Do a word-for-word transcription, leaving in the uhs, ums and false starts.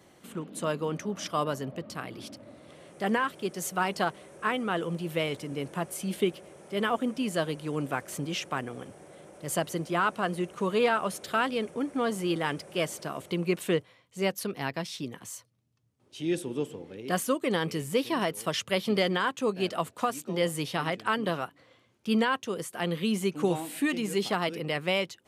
Flugzeuge und Hubschrauber sind beteiligt. Danach geht es weiter, einmal um die Welt in den Pazifik, denn auch in dieser Region wachsen die Spannungen. Deshalb sind Japan, Südkorea, Australien und Neuseeland Gäste auf dem Gipfel, sehr zum Ärger Chinas. Das sogenannte Sicherheitsversprechen der NATO geht auf Kosten der Sicherheit anderer. Die NATO ist ein Risiko für die Sicherheit in der Welt